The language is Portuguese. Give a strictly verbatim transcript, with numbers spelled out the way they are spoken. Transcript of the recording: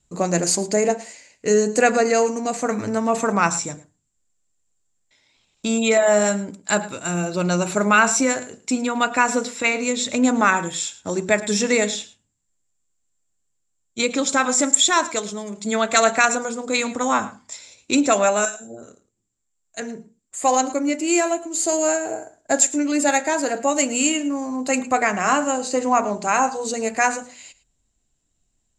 quando era solteira, eh, trabalhou numa, farm- numa farmácia. E ah, a, a dona da farmácia tinha uma casa de férias em Amares, ali perto do Gerês. E aquilo estava sempre fechado, que eles não tinham aquela casa, mas nunca iam para lá. Então ela, hum, falando com a minha tia, ela começou a, a disponibilizar a casa. Olha, podem ir, não, não têm que pagar nada, estejam à vontade, usem a casa.